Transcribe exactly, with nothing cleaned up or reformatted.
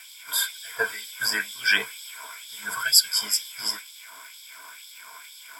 Elle avait osé bouger, une vraie sottise, disait-il.